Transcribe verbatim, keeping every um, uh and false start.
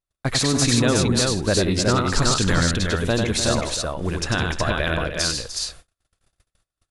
Excellency knows that it is not customary to defend yourself when attacked by bandits.